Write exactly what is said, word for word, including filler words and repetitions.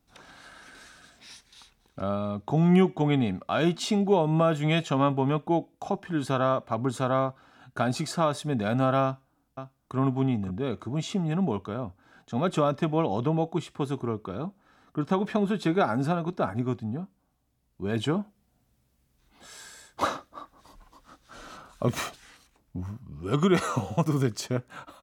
어, 공육공이 님, 아이 친구 엄마 중에 저만 보면 꼭 커피를 사라, 밥을 사라, 간식 사왔으면 내놔라 그러는 분이 있는데 그분 심리는 뭘까요? 정말 저한테 뭘 얻어먹고 싶어서 그럴까요? 그렇다고 평소 제가 안 사는 것도 아니거든요. 왜죠? 아, 왜 그래요 도대체?